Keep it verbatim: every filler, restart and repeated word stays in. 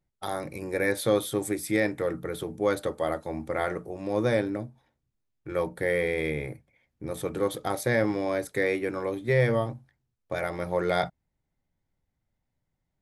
ah, ingresos suficientes o el presupuesto para comprar un moderno, lo que nosotros hacemos es que ellos nos los llevan para mejorar.